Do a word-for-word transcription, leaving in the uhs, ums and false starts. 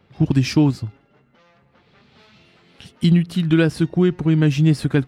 cours des choses. Inutile de la secouer pour imaginer ce qu'elle